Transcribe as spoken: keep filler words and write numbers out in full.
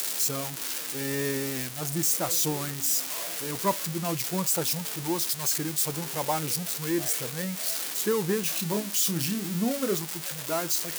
são, é, nas licitações. É, o próprio Tribunal de Contas está junto conosco, nós queremos fazer um trabalho junto com eles também. Então eu vejo que vão surgir inúmeras oportunidades para que